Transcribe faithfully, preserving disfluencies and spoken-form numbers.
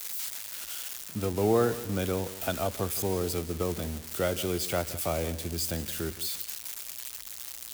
The lower, middle, and upper floors of the building gradually stratify into distinct groups.